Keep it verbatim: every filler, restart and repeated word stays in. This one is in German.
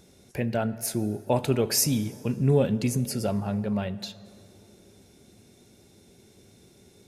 Pendant zu Orthodoxie und nur in diesem Zusammenhang gemeint.